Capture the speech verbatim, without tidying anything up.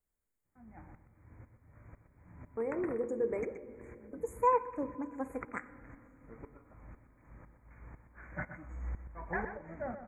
Oi, amiga, tudo bem? Tudo certo, como é que você tá?